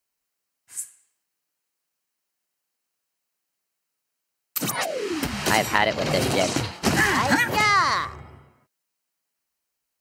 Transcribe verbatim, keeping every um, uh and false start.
I've had it with this shit.